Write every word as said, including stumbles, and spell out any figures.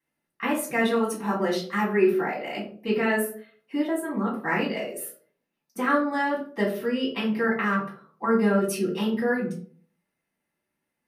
I schedule to publish every Friday because who doesn't love Fridays? Download the free Anchor app or go to anchor.